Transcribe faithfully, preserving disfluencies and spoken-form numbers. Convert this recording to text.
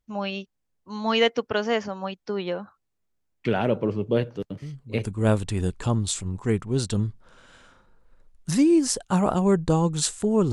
Muy, muy de tu proceso, muy tuyo. Claro, por supuesto. With the gravity that comes from great wisdom. These are our dog's forelegs.